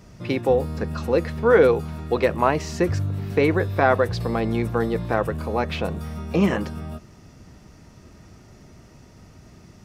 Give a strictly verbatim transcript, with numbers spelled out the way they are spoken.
people to click through will get my six favorite fabrics from my new Vernient fabric collection. And